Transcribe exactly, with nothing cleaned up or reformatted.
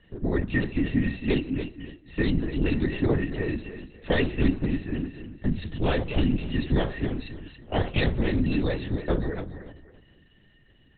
or just as you say the labor shortages, price increases, and supply chain disruptions are hampering the U S recovery.